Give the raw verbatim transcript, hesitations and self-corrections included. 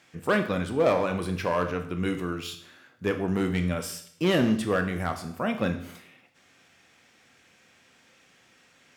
Franklin as well, and was in charge of the movers that were moving us into our new house in Franklin.